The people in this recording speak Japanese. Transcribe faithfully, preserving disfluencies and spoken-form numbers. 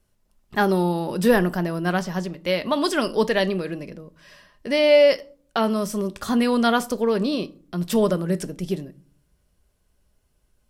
あの、除夜の鐘を鳴らし始めて、まあもちろんお寺にもいるんだけど、で、あの、その鐘を鳴らすところに、あの、長蛇の列ができるのよ。